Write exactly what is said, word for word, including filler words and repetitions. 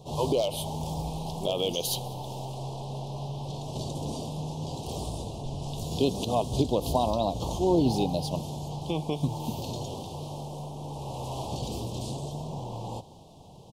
Oh gosh. No, they missed. Good God, people are flying around like crazy in this one.